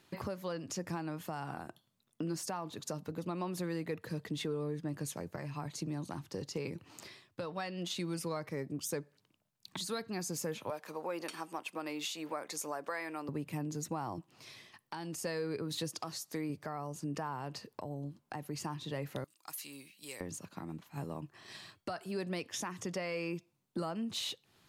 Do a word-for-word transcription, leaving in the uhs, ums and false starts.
equivalent to kind of uh, nostalgic stuff, because my mum's a really good cook and she would always make us like very hearty meals after tea. But when she was working, so she's working as a social worker, but we didn't have much money. She worked as a librarian on the weekends as well. And so it was just us three girls and dad all every Saturday for a few years. I can't remember for how long. But he would make Saturday lunch